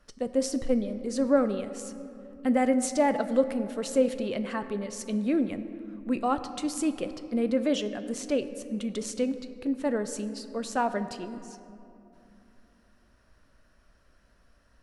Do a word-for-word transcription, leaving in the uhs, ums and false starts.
that this opinion is erroneous, and that instead of looking for safety and happiness in union, we ought to seek it in a division of the states into distinct confederacies or sovereignties.